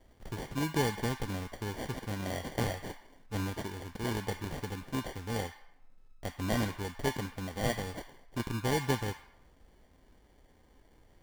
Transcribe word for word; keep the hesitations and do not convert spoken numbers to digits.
to Hugo Dracono to assist him in a case in which it was agreed that he should in future live. At the moment he had taken from the robbers, he conveyed thither